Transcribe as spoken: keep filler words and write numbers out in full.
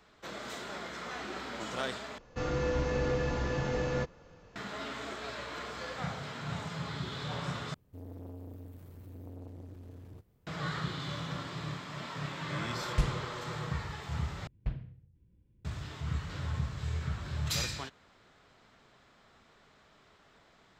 Contrai. Isso. Agora esconde.